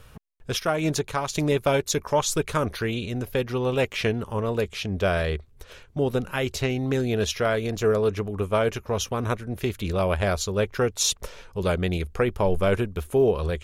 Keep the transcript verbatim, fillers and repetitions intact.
Australians are casting their votes across the country in the federal election on election day. More than eighteen million Australians are eligible to vote across one hundred fifty lower house electorates, although many have pre-poll voted before election